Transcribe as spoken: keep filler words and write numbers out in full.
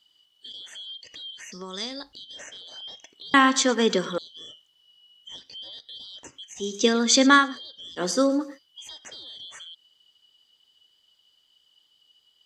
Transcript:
Svolil hráčovi do hlavy. Cítil, že má rozum.